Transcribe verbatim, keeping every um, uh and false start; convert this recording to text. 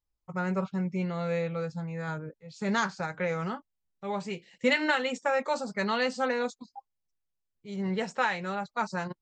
Departamento Argentino de lo de Sanidad, eh, Senasa, creo, ¿no? Algo así. Tienen una lista de cosas que no les sale de los cojones y ya está, y no las pasan.